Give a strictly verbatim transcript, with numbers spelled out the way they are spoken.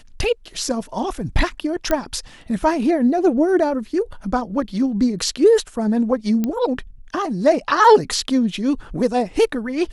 Take yourself off and pack your traps. And if I hear another word out of you about what you'll be excused from and what you won't, I lay I'll excuse you with a hickory